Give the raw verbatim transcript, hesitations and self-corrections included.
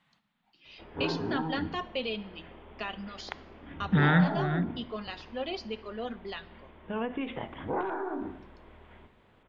Es una planta perenne, carnosa, apuntada y con las flores de color blanco.